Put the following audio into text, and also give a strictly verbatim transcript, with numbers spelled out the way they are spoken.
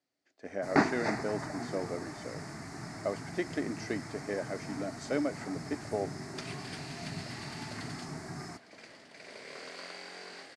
to hear how Turing built and solved her research. I was particularly intrigued to hear how she learnt so much from the pitfalls